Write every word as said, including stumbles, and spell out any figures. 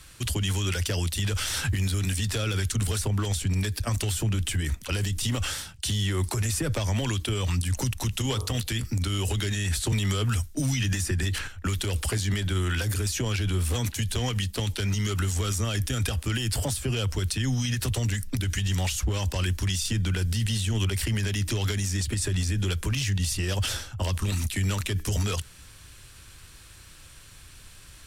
Au niveau de la carotide, une zone vitale avec toute vraisemblance une nette intention de tuer. La victime, qui connaissait apparemment l'auteur du coup de couteau, a tenté de regagner son immeuble où il est décédé. L'auteur présumé de l'agression, âgé de vingt-huit ans, habitant un immeuble voisin, a été interpellé et transféré à Poitiers où il est entendu depuis dimanche soir par les policiers de la division de la criminalité organisée spécialisée de la police judiciaire. Rappelons qu'une enquête pour meurtre